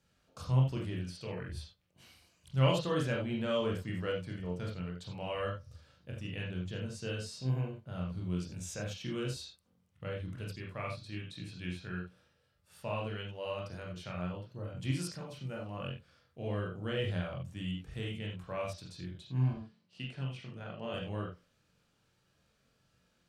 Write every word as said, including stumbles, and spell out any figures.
complicated stories. They're all stories that we know if we've read through the Old Testament. Like Tamar at the end of Genesis, mm-hmm. um, who was incestuous, right? Who pretends to be a prostitute to seduce her father-in-law to have a child. Right. Jesus comes from that line. Or Rahab, the pagan prostitute. Mm-hmm. He comes from that line. Or